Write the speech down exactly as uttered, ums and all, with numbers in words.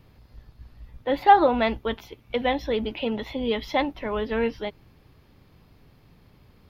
The settlement, which eventually became the city of Center, was originally